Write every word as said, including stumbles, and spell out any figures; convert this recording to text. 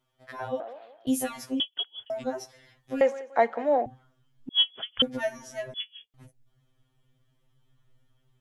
y sabes cómo cosas, pues hay como que puedes hacer